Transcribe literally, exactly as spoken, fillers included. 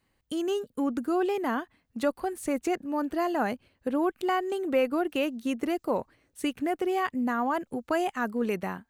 ᱤᱧᱤᱧ ᱩᱫᱽᱜᱟᱹᱣ ᱞᱮᱱᱟ ᱡᱚᱠᱷᱚᱱ ᱥᱮᱪᱮᱫ ᱢᱚᱱᱛᱨᱟᱞᱚᱭ ᱨᱳᱴ ᱞᱟᱨᱱᱤᱝ ᱵᱮᱜᱚᱨ ᱜᱮ ᱜᱤᱫᱽᱨᱟᱹ ᱠᱚ ᱥᱤᱠᱷᱱᱟᱹᱛ ᱨᱮᱭᱟᱜ ᱱᱟᱣᱟᱱ ᱩᱯᱟᱹᱭᱮ ᱟᱹᱜᱩ ᱞᱮᱫᱟ ᱾